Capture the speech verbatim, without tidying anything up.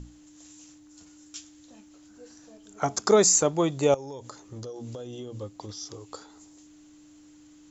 открой с собой диалог долбоеба кусок